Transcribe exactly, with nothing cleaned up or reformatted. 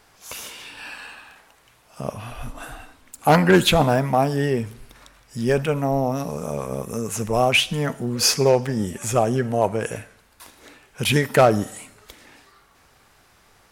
Angličané mají jedno zvláštní úsloví zajímavé. Říkají,